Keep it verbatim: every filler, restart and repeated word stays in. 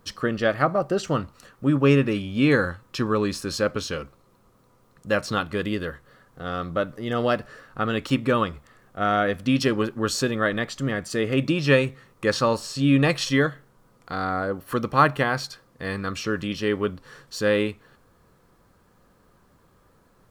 cringe at. How about this one? We waited a year to release this episode. That's not good either. Um, but you know what? I'm going to keep going. Uh, if D J was, were sitting right next to me, I'd say, hey, D J, guess I'll see you next year uh, for the podcast. And I'm sure D J would say,